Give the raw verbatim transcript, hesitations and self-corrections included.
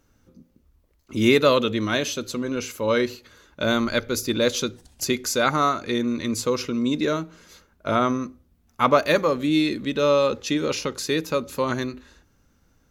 jeder oder die meisten zumindest von euch ähm, etwas die letzten zig Sachen in, in Social Media. Ähm, aber eben, wie, wie der Giva schon gesehen hat vorhin,